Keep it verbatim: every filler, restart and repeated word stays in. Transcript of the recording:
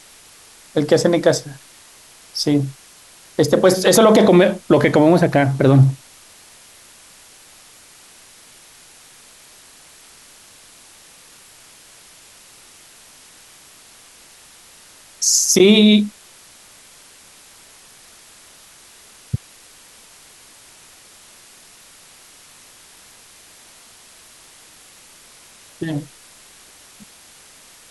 El que hacen en casa. Sí. Este, pues, eso es lo que come, lo que comemos acá, perdón. Sí, sí.